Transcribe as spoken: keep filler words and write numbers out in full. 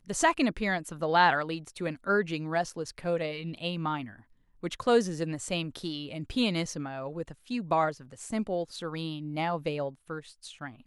The second appearance of the latter leads to an urging restless coda in A minor, which closes in the same key and pianissimo with a few bars of the simple, serene, now veiled first strain.